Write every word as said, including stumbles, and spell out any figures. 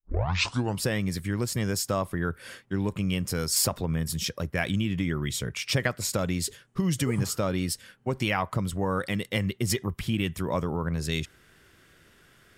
Basically, what I'm saying is if you're listening to this stuff or you're you're looking into supplements and shit like that, you need to do your research. Check out the studies, who's doing the studies, what the outcomes were, and and is it repeated through other organizations.